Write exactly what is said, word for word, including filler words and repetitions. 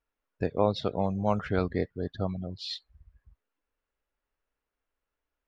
They also own Montreal Gateway Terminals.